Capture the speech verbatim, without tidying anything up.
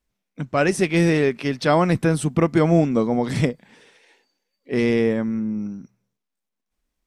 Me parece que es de- que el chabón está en su propio mundo, como que... eh,